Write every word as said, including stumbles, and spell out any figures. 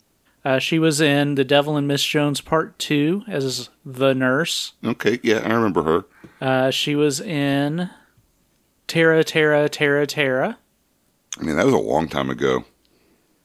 Uh, she was in The Devil and Miss Jones Part two as the nurse. Okay, yeah, I remember her. Uh, she was in Terra, Terra, Terra, Terra. I mean, that was a long time ago.